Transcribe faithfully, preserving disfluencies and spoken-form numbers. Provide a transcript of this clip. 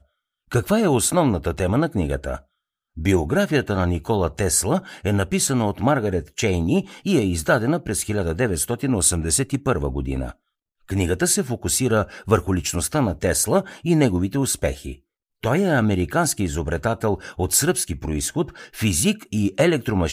Каква е основната тема на книгата? Биографията на Никола Тесла е написана от Маргарет Чейни и е издадена през хиляда деветстотин осемдесет и първа година. Книгата се фокусира върху личността на Тесла и неговите успехи. Той е американски изобретател от сръбски произход, физик и електромашинен